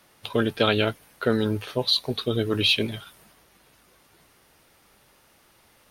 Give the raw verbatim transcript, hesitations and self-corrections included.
prolétariat comme une force contre-révolutionnaire.